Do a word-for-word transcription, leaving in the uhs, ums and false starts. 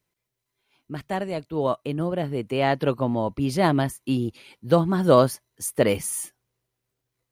Más tarde actuó en obras de teatro como Pijamas y dos más dos, Stress.